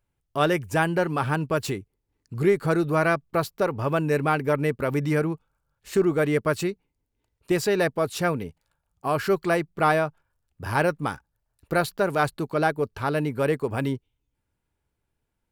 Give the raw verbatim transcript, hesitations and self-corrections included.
Alexander महानपछि ग्रिकहरूद्वारा प्रस्तर भवन निर्माण गर्ने प्रविधिहरू सुरु गरिएपछि त्यसैलाई पछ्याउने अशोकलाई प्रायः भारतमा प्रस्तर वास्तुकलाको थालनी गरेको भनी